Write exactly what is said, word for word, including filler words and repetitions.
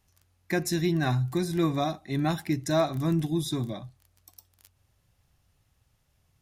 Kateřina Kozlová et Markéta Vondrousová.